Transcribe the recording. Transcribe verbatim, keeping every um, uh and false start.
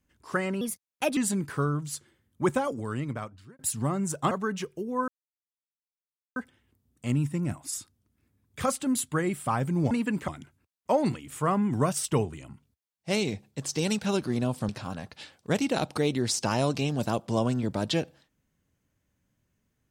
crannies, edges, and curves without worrying about drips, runs, coverage, or anything else. Custom Spray five in one, even con. Only from Rust-Oleum. Hey, it's Danny Pellegrino from Conic. Ready to upgrade your style game without blowing your budget?